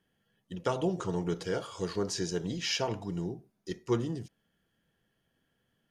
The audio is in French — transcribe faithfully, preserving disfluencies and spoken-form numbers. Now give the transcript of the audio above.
Il part donc en Angleterre rejoindre ses amis Charles Gounod et Pauline Viardot.